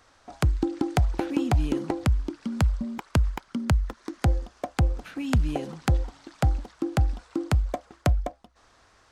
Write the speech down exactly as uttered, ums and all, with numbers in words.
Preview. Preview.